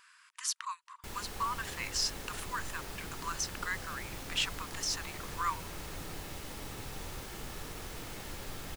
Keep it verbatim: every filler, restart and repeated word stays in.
This pope was Boniface, the fourth after the Blessed Gregory, bishop of the city of Rome.